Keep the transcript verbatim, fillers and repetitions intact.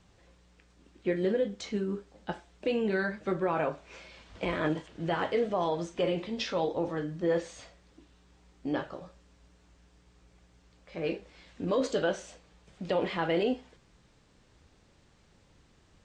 you're limited to a finger vibrato, and that involves getting control over this knuckle. Okay, most of us don't have any